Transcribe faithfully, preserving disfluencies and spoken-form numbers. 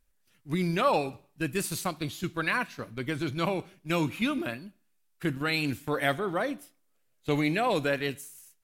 We know that this is something supernatural because there's no, no human could reign forever, right? So we know that it's